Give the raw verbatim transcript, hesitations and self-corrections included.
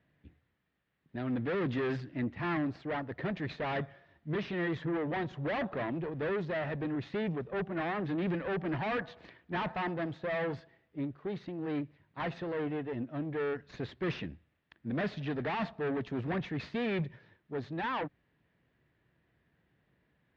Now, in the villages and towns throughout the countryside, missionaries who were once welcomed, those that had been received with open arms and even open hearts, now found themselves increasingly isolated and under suspicion. And the message of the gospel, which was once received, was now